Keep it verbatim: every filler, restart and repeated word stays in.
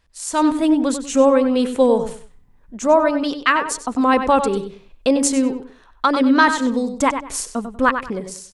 Something was drawing me forth, drawing me out of my body into unimaginable depths of blackness.